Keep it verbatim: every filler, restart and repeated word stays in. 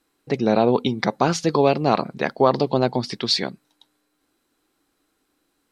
declarado incapaz de gobernar de acuerdo con la Constitución.